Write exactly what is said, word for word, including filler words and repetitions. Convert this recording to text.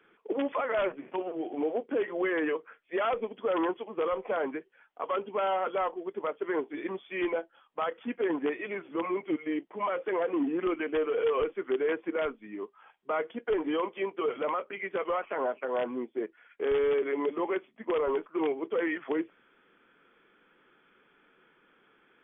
ubufakazi ngokuphekiweyo siyazi ukuthi ngensuku zalamhlanje abantu balakho ukuthi basebenzise imishina bakhiphe nje ilizwi lomuntu liphuma sengani yilo lelo esivele esilaziyo bakhiphe nje yonke into lamapikitsha bawahlangahlanganise eh lokho esithi kona ngesilungu kuthiwa i-voice